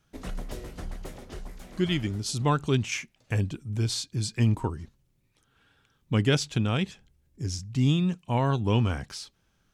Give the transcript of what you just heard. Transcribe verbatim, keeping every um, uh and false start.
Good evening. This is Mark Lynch, and this is Inquiry. My guest tonight is Dean R. Lomax.